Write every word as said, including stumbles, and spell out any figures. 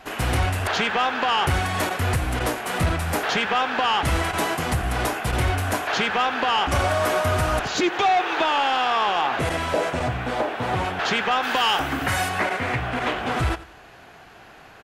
Chibamba. Chibamba. Chibamba. Chibamba. Chibamba.